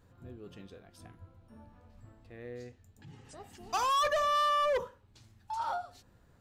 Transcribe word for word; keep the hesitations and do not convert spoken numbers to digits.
Maybe we'll change that next time. Okay. Oh no! Oh!